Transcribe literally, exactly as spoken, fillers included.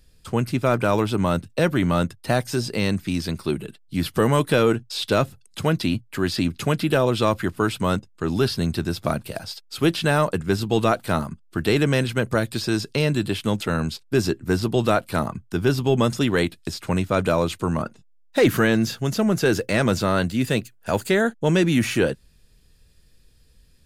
twenty-five dollars a month, every month, taxes and fees included. Use promo code stuff twenty to receive twenty dollars off your first month for listening to this podcast. Switch now at visible dot com. For data management practices and additional terms, visit visible dot com. The Visible monthly rate is twenty-five dollars per month. Hey friends, when someone says Amazon, do you think healthcare? Well, maybe you should.